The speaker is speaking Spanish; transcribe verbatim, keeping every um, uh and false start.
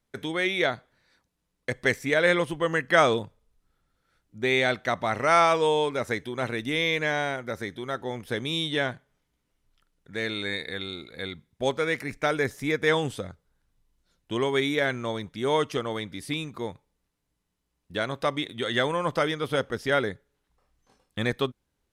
que tú veías especiales en los supermercados de alcaparrado, de aceitunas rellenas, de aceituna con semilla, del el, el pote de cristal de siete onzas. Tú lo veías en noventa y ocho, noventa y cinco. Ya, no está, ya uno no está viendo esos especiales en estos